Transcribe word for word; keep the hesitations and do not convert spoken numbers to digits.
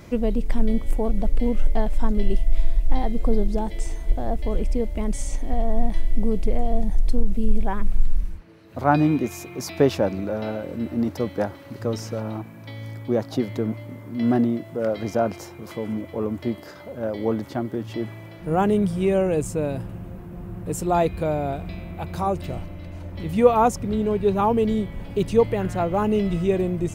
Everybody coming for the poor uh, family. Uh, because of that, uh, for Ethiopians, uh, good uh, to be run. Running is special uh, in, in Ethiopia because uh, we achieved um, many uh, results from Olympic, uh, World Championship. Running here is uh, it's like uh, a culture. If you ask me, you know, just how many Ethiopians are running here in this